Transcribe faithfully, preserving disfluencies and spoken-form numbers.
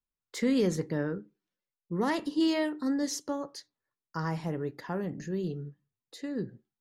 Two years ago, right here on the spot, I had a recurrent dream, too.